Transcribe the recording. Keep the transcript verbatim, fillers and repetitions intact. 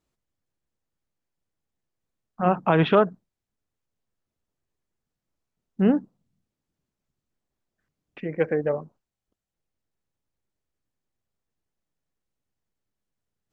हाँ, are you sure? हम्म। ठीक है, सही जवाब।